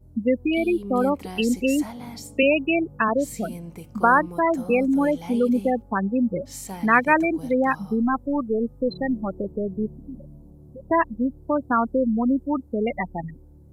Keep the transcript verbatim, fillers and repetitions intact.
ᱡᱟᱹᱛᱤᱭᱟᱹᱨᱤ ᱥᱚᱲᱚᱠ N H ᱯᱮᱜᱮᱞ ᱟᱨᱮ ᱠᱷᱚᱱ ᱵᱟᱨᱥᱟᱭ ᱜᱮᱞ ᱢᱚᱬᱮ ᱠᱤᱞᱳᱢᱤᱴᱟᱨ ᱥᱟᱺᱜᱤᱧ ᱨᱮ ᱱᱟᱜᱟᱞᱮᱱᱰ ᱨᱮᱭᱟᱜ ᱫᱤᱢᱟᱯᱩᱨ ᱨᱮᱞ ᱥᱴᱮᱥᱚᱱ ᱦᱚᱛᱮᱛᱮ ᱮᱴᱟᱜ ᱦᱤᱸᱥ ᱠᱚ ᱥᱟᱶᱛᱮ ᱢᱚᱱᱤᱯᱩᱨ ᱥᱮᱞᱮᱫ ᱟᱠᱟᱱᱟ।